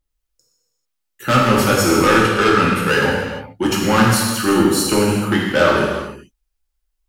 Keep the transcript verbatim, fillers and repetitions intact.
Condos has a large urban trail which winds through Stony Creek Valley.